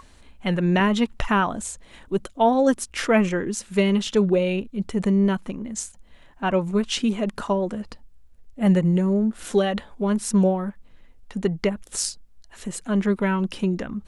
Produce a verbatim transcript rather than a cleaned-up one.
and the magic palace, with all its treasures, vanished away into the nothingness out of which he had called it, and the gnome fled once more to the depths of his underground kingdom.